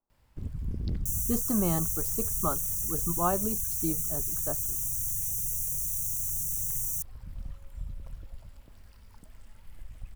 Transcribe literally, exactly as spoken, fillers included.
This demand for six months was widely perceived as excessive.